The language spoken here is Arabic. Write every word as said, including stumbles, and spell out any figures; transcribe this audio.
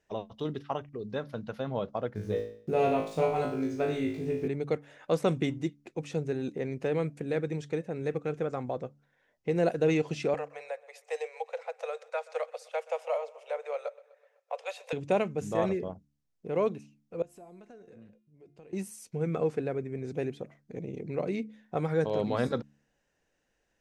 على طول بيتحرك لقدام، فانت فاهم هو هيتحرك ازاي. لا لا بصراحه انا بالنسبه لي فكره البلاي ميكر اصلا بيديك اوبشنز يعني انت دايما في اللعبه دي مشكلتها ان اللعبه كلها بتبعد عن بعضها. هنا لا، ده بيخش يقرب منك بيستلم، ممكن حتى لو انت بتعرف ترقص. مش عارف تعرف ترقص في اللعبه دي ولا لا؟ ما اعتقدش انت بتعرف بس بعرف يعني. اه. يا راجل بس عامه مم. الترقيص مهم قوي في اللعبه دي بالنسبه لي بصراحه، يعني من رايي اهم حاجه هو الترقيص. مهم